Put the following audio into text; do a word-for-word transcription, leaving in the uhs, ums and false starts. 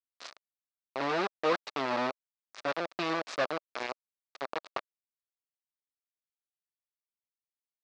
May fourteenth, seventeen seventy-eight.